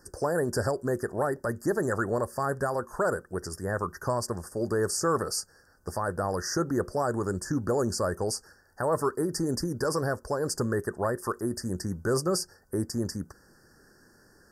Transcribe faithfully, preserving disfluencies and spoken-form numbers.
planning to help make it right by giving everyone a five dollar credit, which is the average cost of a full day of service. The five dollars should be applied within two billing cycles. However, A T and T doesn't have plans to make it right for A T and T Business, A T and T